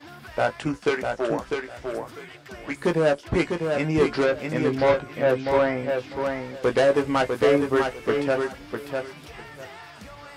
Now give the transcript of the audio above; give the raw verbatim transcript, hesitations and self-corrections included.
two thirty-four. We could have picked any address in the multicache range, but that is my favorite for test.